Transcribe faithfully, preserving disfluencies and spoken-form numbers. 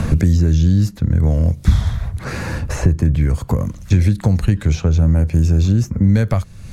paysagiste, mais bon, pff, c'était dur, quoi. J'ai vite compris que je serais jamais paysagiste, mais par